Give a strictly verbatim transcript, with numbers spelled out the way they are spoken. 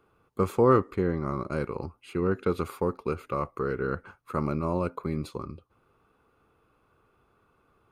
Before appearing on "Idol", she worked as a forklift operator from Inala, Queensland.